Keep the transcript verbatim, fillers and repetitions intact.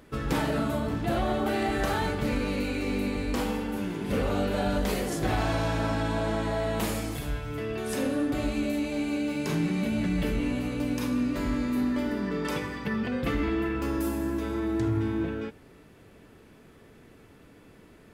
I don't know where I'd be. Your love is life to me.